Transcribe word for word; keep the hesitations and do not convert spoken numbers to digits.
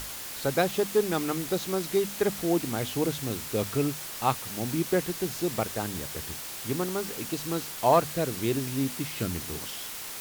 سداہ شیتھ تہٕ نمنمتھس منٛز گٔیۍ ترٛےٚ فوج میسورس منٛز دٲخٕل، اکھ ممبئی پٮ۪ٹھٕ تہٕ زٕ برطانیہ پٮ۪ٹھٕ، یِمن منٛز أکِس منٛز آرتھر ویلزلی تہِ شٲمِل اوس۔